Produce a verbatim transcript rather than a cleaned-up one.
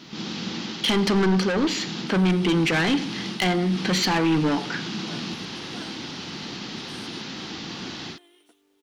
Cantonment Close, Pemimpin Drive, and Pesari Walk.